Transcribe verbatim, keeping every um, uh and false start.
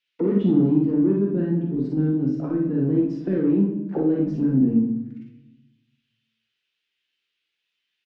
Originally, the riverbend was known as either Lakes Ferry or Lakes Landing.